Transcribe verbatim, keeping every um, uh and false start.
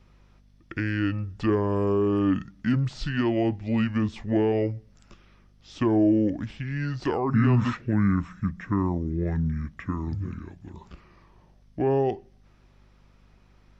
and uh, M C L, I believe, as well. So he's already Usually on the... if you tear one, you tear the other. Well,